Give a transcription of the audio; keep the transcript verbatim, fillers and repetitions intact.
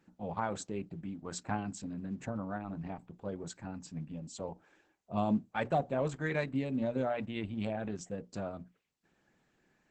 Ohio State to beat Wisconsin and then turn around and have to play Wisconsin again. So um, I thought that was a great idea. And the other idea he had is that uh,